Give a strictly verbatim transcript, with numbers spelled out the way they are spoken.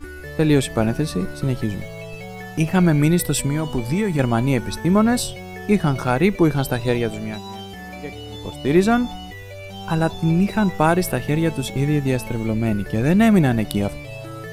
Τελείωσε η παρένθεση, συνεχίζουμε. Είχαμε μείνει στο σημείο που δύο Γερμανοί επιστήμονες είχαν χαρεί που είχαν στα χέρια τους μια και την υποστήριζαν, αλλά την είχαν πάρει στα χέρια τους ήδη διαστρεβλωμένη και δεν έμειναν εκεί αυτοί.